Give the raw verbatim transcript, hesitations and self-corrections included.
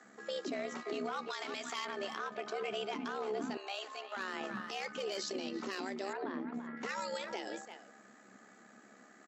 Features, you won't want to miss out on the opportunity to own this amazing ride. Air conditioning, power door locks, power windows,